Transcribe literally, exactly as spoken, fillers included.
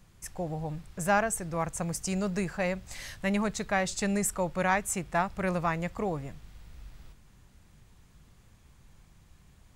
військового. Зараз Едуард самостійно дихає. На нього чекає ще низка операцій та переливання крові.